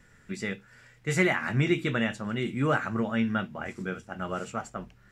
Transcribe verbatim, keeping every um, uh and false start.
विषय। त्यसैले हामीले के भनेका छौँ भने यो हाम्रो ऐनमा भएको व्यवस्था नभएर स्वास्थ्य